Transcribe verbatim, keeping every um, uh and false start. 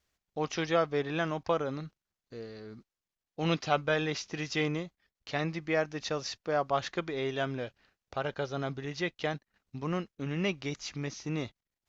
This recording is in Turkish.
O çocuğa verilen o paranın eee, onu tembelleştireceğini, kendi bir yerde çalışıp veya başka bir eylemle para kazanabilecekken bunun önüne geçmesini